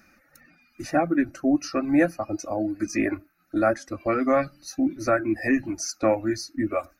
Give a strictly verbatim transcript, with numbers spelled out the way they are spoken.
„Ich habe den Tod schon mehrfach ins Auge gesehen“, leitete Holger zu seinen Helden-Storys über.